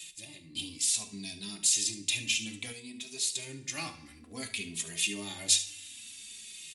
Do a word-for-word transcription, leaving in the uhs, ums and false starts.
Then he suddenly announced his intention of going into the Stone Drum and working for a few hours.